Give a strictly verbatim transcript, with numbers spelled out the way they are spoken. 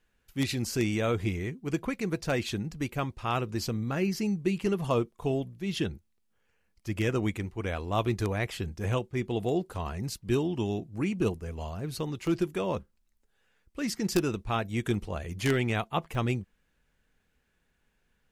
Vision C E O here with a quick invitation to become part of this amazing beacon of hope called Vision. Together we can put our love into action to help people of all kinds build or rebuild their lives on the truth of God. Please consider the part you can play during our upcoming